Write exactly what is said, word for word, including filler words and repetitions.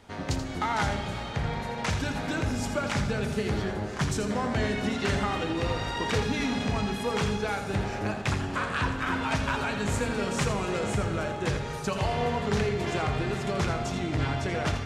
Alright, this, this is a special dedication to my man D J Hollywood, because he's one of the first ones out there. And I, I, I, I, I like to send a little song, a little something like that, to all the ladies out there. This goes out to you now. Check it out.